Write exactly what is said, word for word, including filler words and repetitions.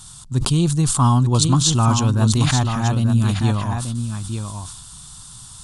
The cave they found was much larger than they had had any idea of.